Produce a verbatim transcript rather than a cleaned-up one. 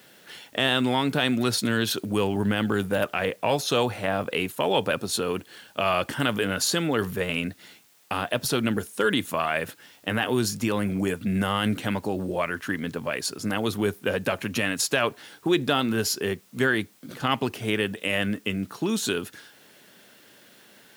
And longtime listeners will remember that I also have a follow-up episode, uh, kind of in a similar vein, uh, episode number thirty-five, and that was dealing with non-chemical water treatment devices. And that was with uh, Doctor Janet Stout, who had done this uh, very complicated and inclusive